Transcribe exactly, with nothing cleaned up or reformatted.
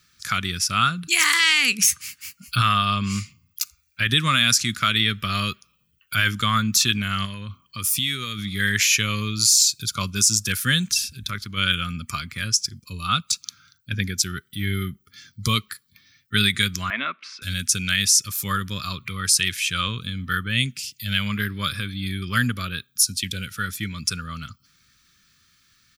Qadi Asad. Yay! um, I did want to ask you, Qadi, about, I've gone to now a few of your shows. It's called This Is Different. I talked about it on the podcast a lot. I think it's a, you book really good lineups, and it's a nice, affordable, outdoor, safe show in Burbank. And I wondered, what have you learned about it since you've done it for a few months in a row now?